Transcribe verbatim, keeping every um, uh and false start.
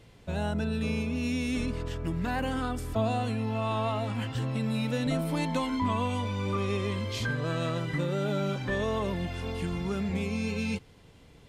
Family, no matter how far you are, and even if we don't know each other, oh, you and me.